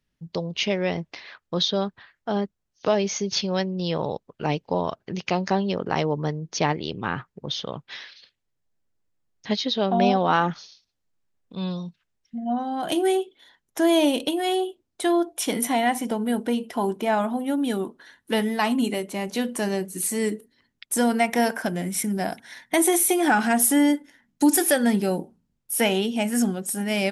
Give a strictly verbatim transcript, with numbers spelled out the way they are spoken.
东确认，我说，呃，不好意思，请问你有来过？你刚刚有来我们家里吗？我说，他就说没有哦啊，嗯，哦，因为对，因为就钱财那些都没有被偷掉，然后又没有人来你的家，就真的只是只有那个可能性的。但是幸好他是不是真的有贼还是什么之类的